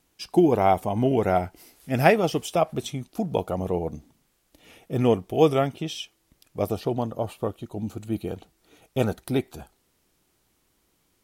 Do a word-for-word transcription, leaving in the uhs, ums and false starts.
Scora van Mora, en hij was op stap met zijn voetbalkameraden. En door de poordrankjes was er zomaar een afspraakje komen voor het weekend. En het klikte.